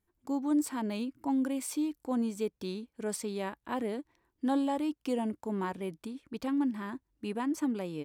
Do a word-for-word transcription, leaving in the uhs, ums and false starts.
गुबुन सानै कंग्रेसी क'निजेती र'सैया आरो नल्लारी किरण कुमार रेड्डी बिथांमोनहा बिबान सामलायो।